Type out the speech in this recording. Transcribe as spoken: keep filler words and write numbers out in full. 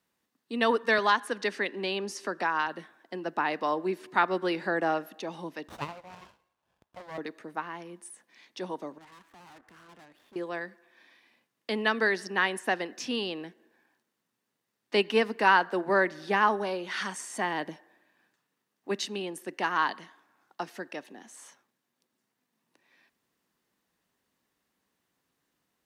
You know, there are lots of different names for God in the Bible. We've probably heard of Jehovah Jireh, the Lord who provides, Jehovah Rapha, our God, our healer. In Numbers nine seventeen, they give God the word Yahweh Hased, which means the God of forgiveness.